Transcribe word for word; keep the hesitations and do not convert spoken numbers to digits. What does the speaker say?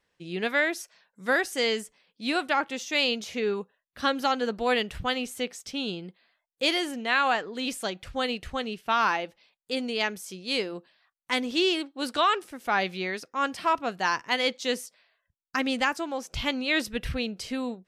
universe versus you have Doctor Strange who comes onto the board in twenty sixteen. It is now at least like twenty twenty-five in the M C U, and he was gone for five years on top of that. And it just, I mean, that's almost ten years between two